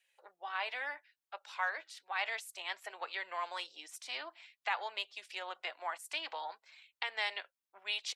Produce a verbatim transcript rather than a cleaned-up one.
wider apart, wider stance than what you're normally used to. That will make you feel a bit more stable. And then reach